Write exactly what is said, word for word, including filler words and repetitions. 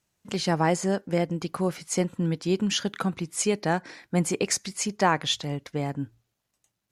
Möglicherweise werden die Koeffizienten mit jedem Schritt komplizierter, wenn sie explizit dargestellt werden.